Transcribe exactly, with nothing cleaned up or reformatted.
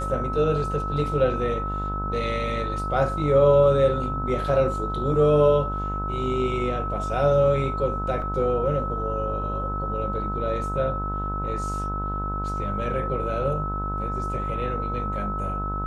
A mí todas estas películas de del espacio, del viajar al futuro y al pasado y contacto, bueno, como, como la película esta, es, hostia, me he recordado, es de este género, a mí me encanta.